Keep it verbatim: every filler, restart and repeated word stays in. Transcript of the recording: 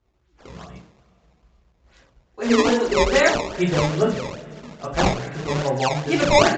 Wait, he doesn't live there? He doesn't live there. Okay, because we have a long distance.